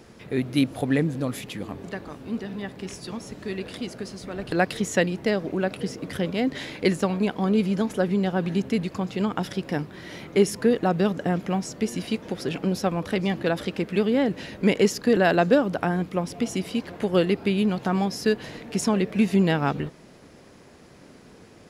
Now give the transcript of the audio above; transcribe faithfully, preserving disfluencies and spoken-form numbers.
des problèmes dans le futur. D'accord. Une dernière question, c'est que les crises, que ce soit la, la crise sanitaire ou la crise ukrainienne, elles ont mis en évidence la vulnérabilité du continent africain. Est-ce que la B I R D a un plan spécifique pour ce genre? Nous savons très bien que l'Afrique est plurielle, mais est-ce que la, la B I R D a un plan spécifique pour les pays, notamment ceux qui sont les plus vulnérables?